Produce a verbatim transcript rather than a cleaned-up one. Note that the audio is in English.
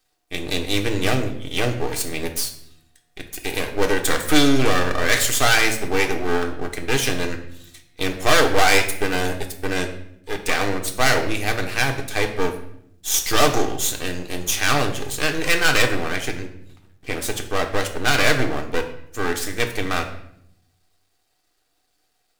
and, and even young young boys. I mean, it's it, it, whether it's our food, our, our exercise, the way that we're we're conditioned, and and part of why it's been a it's been a, a downward spiral. We haven't had the type of struggles and, and challenges, and, and not everyone. I shouldn't you know such a broad brush, but not everyone, but for a significant amount